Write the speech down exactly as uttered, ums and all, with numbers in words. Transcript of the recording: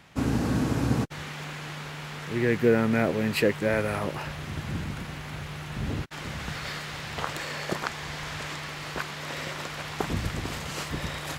We gotta go down that way and check that out.